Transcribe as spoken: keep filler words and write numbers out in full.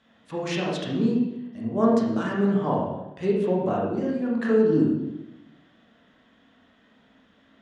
Four shots to me and one to Lyman Hall, paid for by William Curlew.